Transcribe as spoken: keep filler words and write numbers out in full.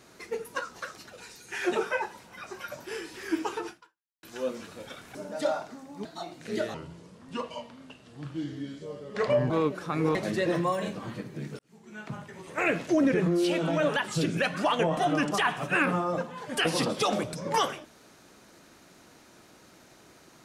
뭐하는 거야? 야! 야! 야! 한국 한국 주제는 뭐니? 오늘은 최고의 랍십 랩왕을 뽑는 짠! 다시 쇼미 머니!